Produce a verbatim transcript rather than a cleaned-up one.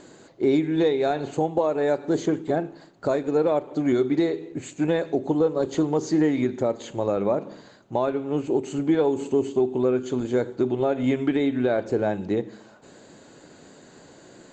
Eylül'e yani sonbahara yaklaşırken kaygıları arttırıyor. Bir de üstüne okulların açılmasıyla ilgili tartışmalar var. Malumunuz otuz bir Ağustos'ta okullar açılacaktı. Bunlar yirmi bir Eylül'e ertelendi.